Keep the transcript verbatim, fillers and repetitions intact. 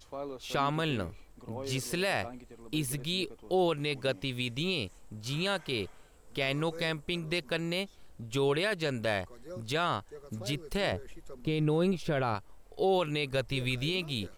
शामल न, जिसलै इसगी होरनें गतिविधियें जि'यां के कैनो कैंपिंग दे कन्नै जोड़ेआ जंदा ऐ जां जित्थै कैनोइंग छड़ा होरनें गतिविधियें गी